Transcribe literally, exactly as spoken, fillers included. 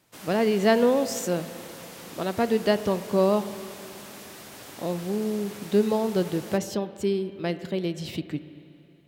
Voilà les annonces. On n'a pas de date encore. On vous demande de patienter malgré les difficultés.